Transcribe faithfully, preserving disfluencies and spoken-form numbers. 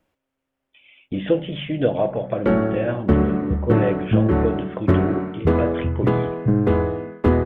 Ils sont issus d'un rapport parlementaire de nos collègues Jean-Claude Fruteau et Patrick Ollier.